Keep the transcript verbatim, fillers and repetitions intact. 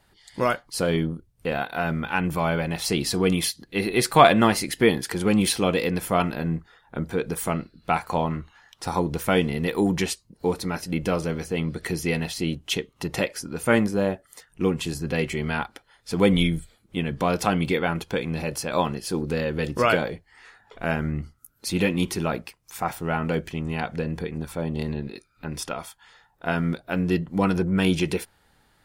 Right. So yeah, um, and via N F C. So when you, it's quite a nice experience because when you slot it in the front and and put the front back on to hold the phone in, it all just automatically does everything because the N F C chip detects that the phone's there, launches the Daydream app. So when you, you know, by the time you get around to putting the headset on, it's all there ready to right. go. Um, so you don't need to like faff around opening the app, then putting the phone in and and stuff. Um, and the, one of the major differences